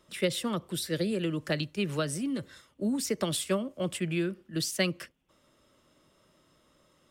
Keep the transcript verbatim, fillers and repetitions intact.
Situation à Kousséry et les localités voisines où ces tensions ont eu lieu le cinq